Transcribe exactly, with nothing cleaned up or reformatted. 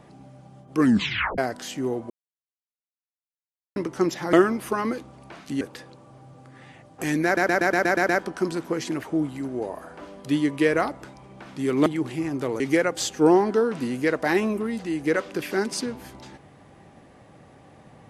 brings back your way. Becomes how you learn from it, yet. And that, that, that, that, that, that becomes a question of who you are. Do you get up? Do you learn you handle it? Do you get up stronger? Do you get up angry? Do you get up defensive?